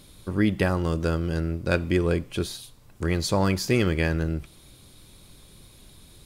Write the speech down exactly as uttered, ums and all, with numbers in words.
re-download them, and that'd be like just reinstalling Steam again, and